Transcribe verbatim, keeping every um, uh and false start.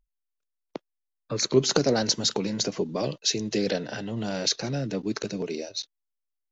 Els clubs catalans masculins de futbol s'integren en una escala de vuit categories.